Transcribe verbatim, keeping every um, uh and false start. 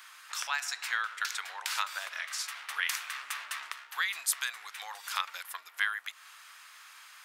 Classic character to Mortal Kombat X, Raiden. Raiden's been with Mortal Kombat from the very beginning.